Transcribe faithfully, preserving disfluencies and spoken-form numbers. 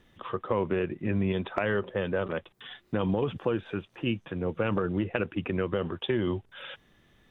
for COVID in the entire pandemic. Now, most places peaked in November, and we had a peak in November too.